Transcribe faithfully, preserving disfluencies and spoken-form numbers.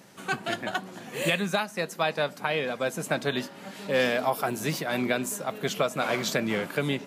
Ja, du sagst ja zweiter Teil, aber es ist natürlich äh, auch an sich ein ganz abgeschlossener, eigenständiger Krimi.